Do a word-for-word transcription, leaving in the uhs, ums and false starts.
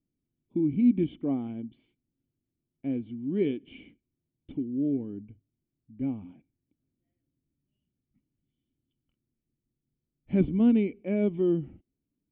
who he describes as rich toward God. Has money ever